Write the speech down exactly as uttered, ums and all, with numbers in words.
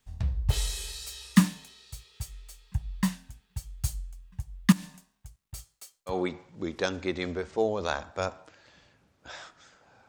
Oh, we, we've done Gideon before that, but